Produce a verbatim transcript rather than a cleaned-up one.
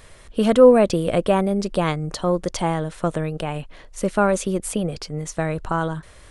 He had already again and again told the tale of Fotheringay, so far as he had seen it in this very parlour.